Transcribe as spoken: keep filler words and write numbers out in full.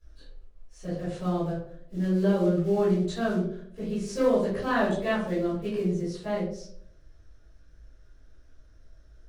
said her father in a low and warning tone, for he saw the cloud gathering on Higgins's face.